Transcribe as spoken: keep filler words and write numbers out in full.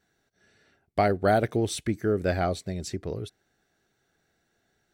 by radical Speaker of the House Nancy Pelosi.